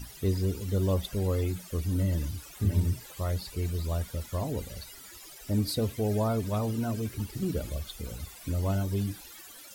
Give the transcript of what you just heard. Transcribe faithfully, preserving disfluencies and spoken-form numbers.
is a, the love story for humanity. Mm-hmm. I mean, Christ gave his life up for all of us. And so for why why would not we continue that love story? You know, why not we